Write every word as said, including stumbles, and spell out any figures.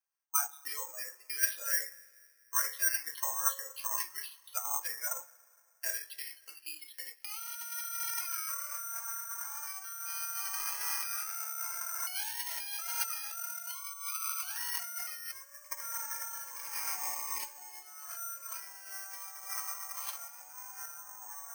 Mike Steele made it in the U S A. Breaks down in guitars, got a Charlie Christian style pickup. Had it tuned to an E tuning.